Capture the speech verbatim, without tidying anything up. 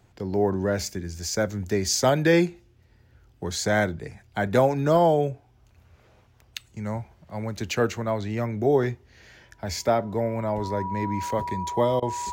the Lord rested. Is the seventh day Sunday or Saturday? I don't know. You know, I went to church when I was a young boy. I stopped going when I was like maybe fucking twelve.